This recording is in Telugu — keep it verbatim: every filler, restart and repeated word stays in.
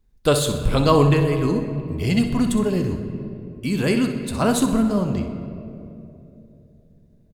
ఇంత శుభ్రంగా ఉండే రైలు నేనెప్పుడూ చూడలేదు! ఈ రైలు చాలా శుభ్రంగా ఉంది!